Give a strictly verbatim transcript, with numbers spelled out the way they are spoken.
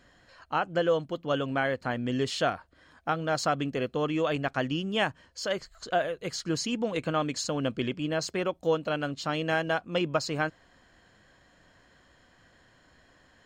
at dalawampu't walong maritime militia. Ang nasabing teritoryo ay nakalinya sa eks- uh, eksklusibong economic zone ng Pilipinas pero kontra ng China na may basehan